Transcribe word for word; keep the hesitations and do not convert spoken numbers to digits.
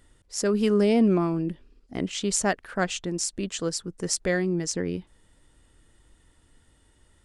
So he lay and moaned, and she sat crushed and speechless with despairing misery.